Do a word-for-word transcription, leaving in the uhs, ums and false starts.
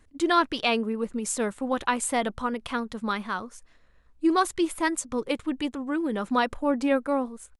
Do not be angry with me, sir, for what I said upon account of my house. You must be sensible it would be the ruin of my poor dear girls.